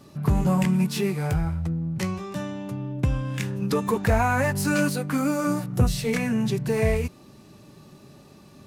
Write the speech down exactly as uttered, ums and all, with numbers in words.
この道がどこかへ続くと信じていた